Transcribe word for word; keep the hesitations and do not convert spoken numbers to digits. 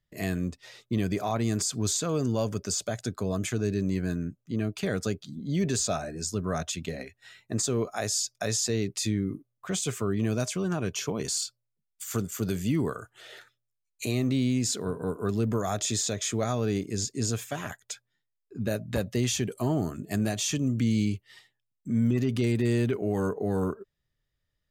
And, you know, the audience was so in love with the spectacle, I'm sure they didn't even, you know, care. It's like, you decide, is Liberace gay? And so I, I say to Christopher, you know, that's really not a choice for, for the viewer. Andy's or, or, or Liberace's sexuality is, is a fact that, that they should own, and that shouldn't be mitigated or, or